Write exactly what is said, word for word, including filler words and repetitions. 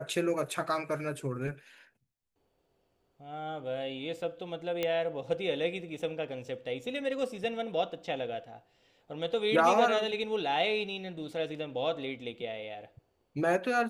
अच्छे लोग अच्छा काम करना छोड़ दें। हाँ भाई, ये सब तो मतलब यार बहुत ही अलग ही किस्म का कंसेप्ट है, इसीलिए मेरे को सीज़न वन बहुत अच्छा लगा था। और मैं तो वेट भी कर यार रहा था, लेकिन वो लाए ही नहीं ना, दूसरा सीज़न बहुत लेट लेके आए यार। मैं तो यार